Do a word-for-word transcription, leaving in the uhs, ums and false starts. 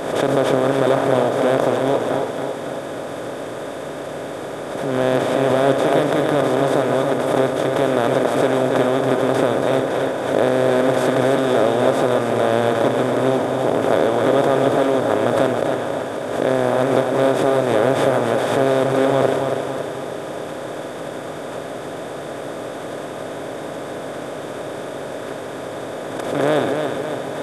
تحب شاورما لحمة وفراخ وسجق؟ ماشي يبقى تشيكن كيكرز مثلا، وجبة فرايد تشيكن. عندك ستيريو ممكن وجبة مثلا ايه اه ميكس جريل او مثلا اه كوردن بلو. وجبات عنده حلوة عامة. اه عندك مثلا يا باشا مشاية بريمر، غالي